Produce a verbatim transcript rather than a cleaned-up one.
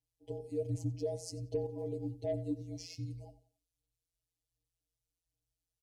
e a rifugiarsi intorno alle montagne di Yoshino.